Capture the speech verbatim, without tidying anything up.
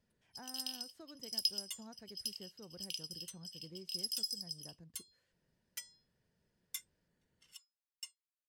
아 수업은 제가 또 정확하게 두 시에 수업을 하죠. 그리고 정확하게 네 시에 수업 끝납니다. 단 두